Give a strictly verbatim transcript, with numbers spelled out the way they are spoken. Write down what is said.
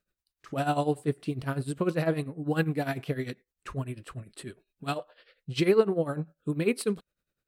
twelve, fifteen times, as opposed to having one guy carry it twenty to twenty-two. Well, Jaylen Warren, who made some